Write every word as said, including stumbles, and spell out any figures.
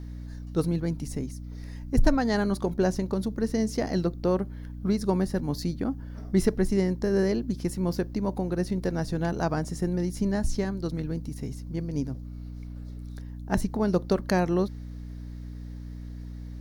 dos mil veintiséis. Esta mañana nos complacen con su presencia el doctor Luis Gómez Hermosillo, vicepresidente del vigésimo séptimo Congreso Internacional Avances en Medicina, SIAM dos mil veintiséis. Bienvenido. Así como el doctor Carlos